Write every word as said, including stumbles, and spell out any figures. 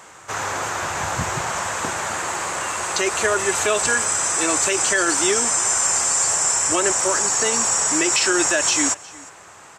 Take care of your filter. It'll take care of you. One important thing, make sure that you